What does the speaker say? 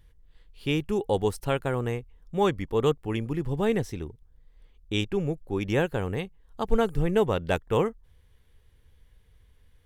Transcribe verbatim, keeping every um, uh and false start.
সেইটো অৱস্থাৰ কাৰণে মই বিপদত পৰিম বুলি ভবাই নাছিলো। এইটো মোক কৈ দিয়াৰ কাৰণে আপোনাক ধন্যবাদ, ডাক্তৰ।